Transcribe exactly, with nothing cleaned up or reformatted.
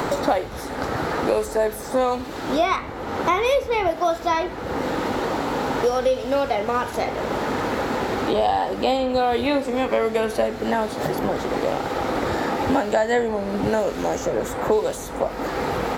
types. Ghost types, so... Yeah, and his favorite ghost type, you already know that Mark said. Yeah, Gengar used to be my favorite ghost type, but now it's Marshall again. Come on guys, everyone knows Marshall is cool as fuck.